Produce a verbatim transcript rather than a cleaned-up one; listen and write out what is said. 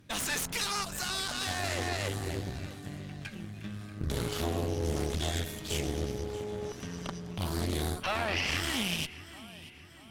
Das ist großartig! Hi!